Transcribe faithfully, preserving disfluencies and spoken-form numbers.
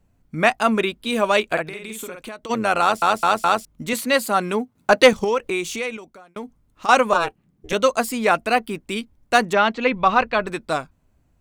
ਮੈਂ ਅਮਰੀਕੀ ਹਵਾਈ ਅੱਡੇ ਦੀ ਸੁਰੱਖਿਆ ਤੋਂ ਨਾਰਾਜ਼ ਸਾਂ ਜਿਸ ਨੇ ਸਾਨੂੰ ਅਤੇ ਹੋਰ ਏਸ਼ੀਆਈ ਲੋਕਾਂ ਨੂੰ ਹਰ ਵਾਰ ਜਦੋਂ ਅਸੀਂ ਯਾਤਰਾ ਕੀਤੀ ਤਾਂ ਜਾਂਚ ਲਈ ਬਾਹਰ ਕੱਢ ਦਿੱਤਾ।